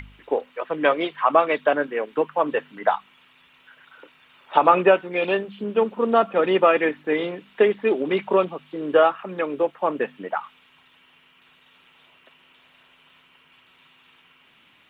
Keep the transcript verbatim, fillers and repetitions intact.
있고 여섯 명이 사망했다는 내용도 포함됐습니다. 사망자 중에는 신종 코로나 변이 바이러스인 스텔스 오미크론 확진자 한 명도 포함됐습니다.